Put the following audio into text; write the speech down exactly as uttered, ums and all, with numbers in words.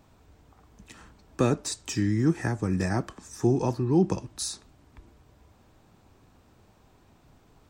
But do you have a lab full of robots?